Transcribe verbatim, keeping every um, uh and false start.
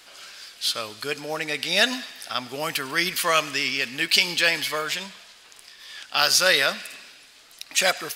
So, good morning again. I'm going to read from the New King James Version, Isaiah chapter